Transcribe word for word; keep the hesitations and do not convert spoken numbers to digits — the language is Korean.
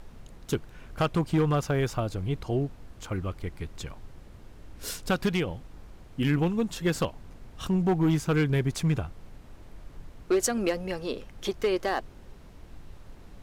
즉 가토 기요마사의 사정이 더욱 절박했겠죠. 자, 드디어 일본군 측에서 항복 의사를 내비칩니다. 의정 몇 명이 기대에다